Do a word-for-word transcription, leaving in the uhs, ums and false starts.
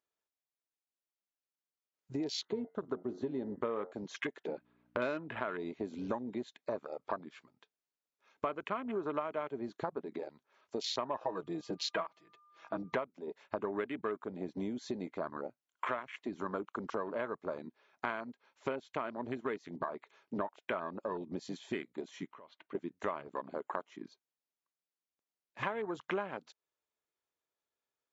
The escape of the Brazilian boa constrictor earned Harry his longest ever punishment. By the time he was allowed out of his cupboard again, the summer holidays had started, and Dudley had already broken his new cine camera, crashed his remote-control aeroplane, and, first time on his racing bike, knocked down old Missus Figg as she crossed Privet Drive on her crutches. Harry was glad.